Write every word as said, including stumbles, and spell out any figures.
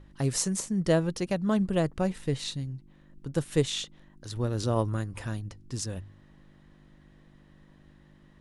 I have since endeavoured to get my bread by fishing, but the fish, as well as all mankind, desert.